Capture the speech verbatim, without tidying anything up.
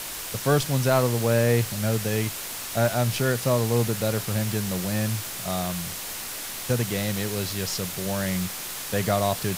the first one's out of the way. I know they, I, I'm sure it felt a little bit better for him getting the win. Um, to the game, it was just so boring. They got off to a